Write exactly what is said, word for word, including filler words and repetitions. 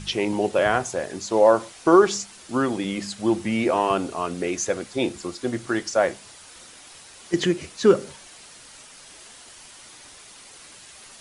chain multi-asset. And so our first release will be on, on May seventeenth. So it's going to be pretty exciting. It's so